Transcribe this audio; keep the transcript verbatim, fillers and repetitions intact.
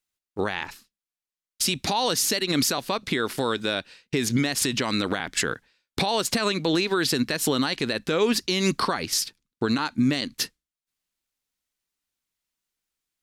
wrath. See, Paul is setting himself up here for the his message on the rapture. Paul is telling believers in Thessalonica that those in Christ were not meant